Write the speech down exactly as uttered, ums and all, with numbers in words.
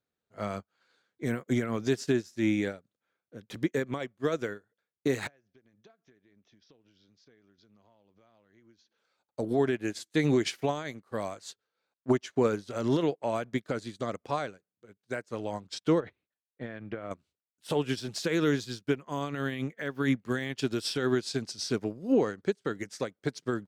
Uh, you know, you know, this is the uh, uh, to be uh, my brother. It has been inducted into Soldiers and Sailors in the Hall of Valor. He was awarded a Distinguished Flying Cross, which was a little odd because he's not a pilot, but that's a long story. And uh, Soldiers and Sailors has been honoring every branch of the service since the Civil War in Pittsburgh. It's like Pittsburgh